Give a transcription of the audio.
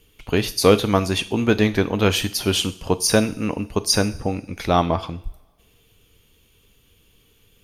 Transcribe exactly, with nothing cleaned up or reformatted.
spricht, sollte man sich unbedingt den Unterschied zwischen Prozenten und Prozentpunkten klarmachen.